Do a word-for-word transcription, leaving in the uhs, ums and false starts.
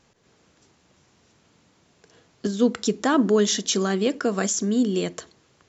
зуб кита больше человека восьми лет